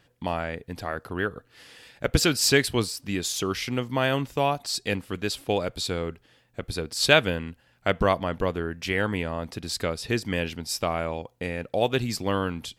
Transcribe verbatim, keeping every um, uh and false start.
my entire career. Episode six was the assertion of my own thoughts, and for this full episode, episode seven, I brought my brother Jeremy on to discuss his management style and all that he's learned